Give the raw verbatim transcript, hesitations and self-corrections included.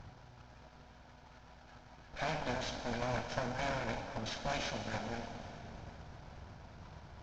Tablets rely primarily on spatial memory.